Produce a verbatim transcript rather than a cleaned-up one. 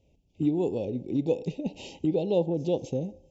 you work [what] you got you got a lot of more jobs ah